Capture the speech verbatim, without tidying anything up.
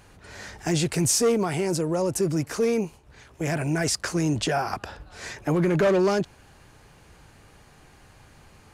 As you can see, my hands are relatively clean. We had a nice clean job. Now we're going to go to lunch.